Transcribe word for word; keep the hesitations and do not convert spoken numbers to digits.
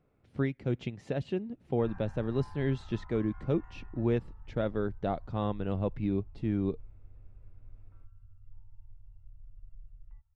free coaching session for the best ever listeners, just go to coach with trevor dot com and it'll help you to